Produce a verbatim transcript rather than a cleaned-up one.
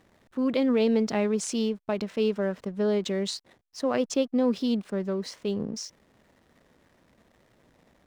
Food and raiment I receive by the favor of the villagers, so I take no heed for those things.